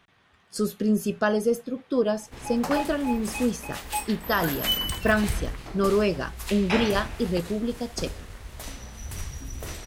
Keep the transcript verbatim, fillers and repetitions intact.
Sus principales estructuras se encuentran en Suiza, Italia, Francia, Noruega, Hungría y República Checa.